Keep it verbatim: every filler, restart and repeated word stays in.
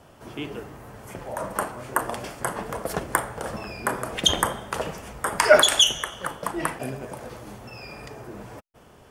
Cheater. Yeah.